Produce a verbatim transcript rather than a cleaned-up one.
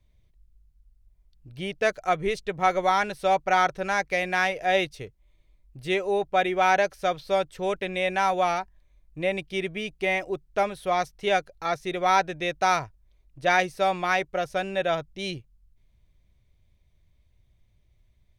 गीतक अभीष्ट भगवानसँ प्रार्थना कयनाइ अछि, जे ओ परिवारक सबसँ छोट नेना वा नेनकिरबीकेँ उत्तम स्वास्थ्यक आशीर्वाद देताह जाहिसँ माय प्रसन्न रहतीह।